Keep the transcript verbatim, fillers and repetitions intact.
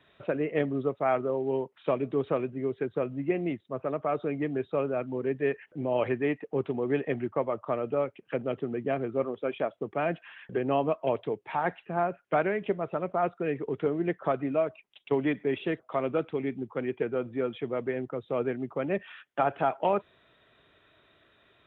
مسئله امروز و فردا و سال دو سال دیگه و سه سال دیگه نیست. مثلا فرض کنید یه مثال در مورد معاهده اتومبیل امریکا و کانادا خدمتتون بگم هزار و نهصد و شصت و پنج به نام آتو پکت هست. برای اینکه مثلا فرض کنید که اتومبیل کادیلاک تولید بشه، کانادا تولید میکنه تعداد زیادشه و به امریکا صادر میکنه، قطعات